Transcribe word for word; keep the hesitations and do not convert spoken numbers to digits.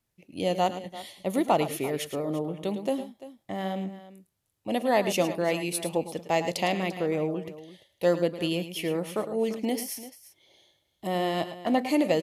yeah, that everybody fears growing old, don't they? Um, whenever I was younger, I used to hope that by the time I grew old, there would be a cure for oldness. Uh, and there kind of is.